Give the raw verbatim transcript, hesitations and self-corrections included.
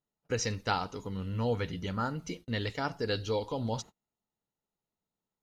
Presentato come un nove di diamanti nelle carte da gioco Most